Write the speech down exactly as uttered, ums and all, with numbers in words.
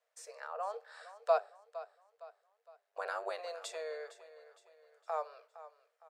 missing out on. But when I went into um